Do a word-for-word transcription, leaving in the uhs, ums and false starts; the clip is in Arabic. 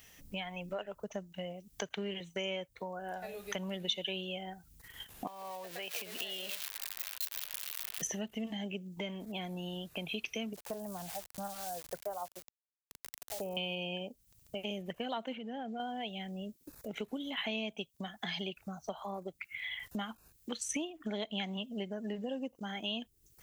يعني بقرا كتب تطوير الذات والتنمية البشرية اه وازاي تبقى ايه. استفدت منها جدا. يعني كان في كتاب بيتكلم عن حاجة اسمها الذكاء العاطفي. إيه الذكاء العاطفي ده بقى يعني في كل حياتك، مع أهلك، مع صحابك، مع بصي يعني لدرجة مع ايه